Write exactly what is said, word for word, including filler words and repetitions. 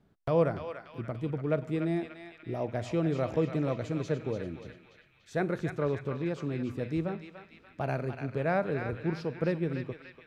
Ahora, el Partido Popular tiene la ocasión y Rajoy tiene la ocasión de ser coherente. Se han registrado estos días una iniciativa para recuperar el recurso previo de